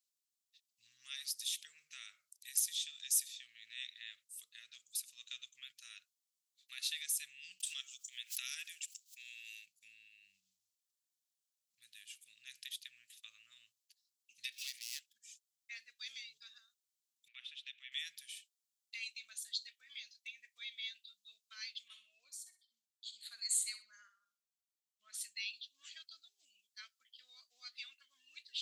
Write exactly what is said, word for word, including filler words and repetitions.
Mas deixa eu te perguntar, esse, estilo- esse filme, né? É, fo- é do- você falou que é documentário. Mas chega a ser muito mais documentário, tipo, com, com meu Deus, com, não é testemunho que fala, não. Depoimentos. É depoimento, Ou aham. com bastante depoimentos? Tem, tem bastante depoimento. Tem depoimento do pai de uma moça que, que faleceu na, no acidente. Morreu todo mundo, tá? Porque o, o avião estava muito